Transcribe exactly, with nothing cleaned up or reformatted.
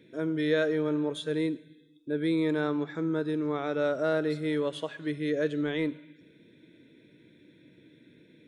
الأنبياء والمرسلين نبينا محمد وعلى آله وصحبه أجمعين.